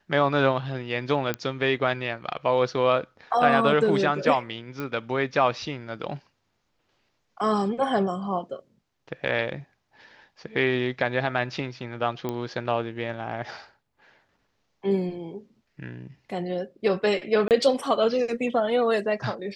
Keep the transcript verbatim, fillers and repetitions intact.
没有那种很严重的尊卑观念吧，包括说大家都哦，是互相叫对对对，名字的，不会叫姓那种。啊，那还蛮好的。对，所以感觉还蛮庆幸的，当初升到这边来。嗯，嗯，感觉有被有被种草到这个地方，因为我也在考虑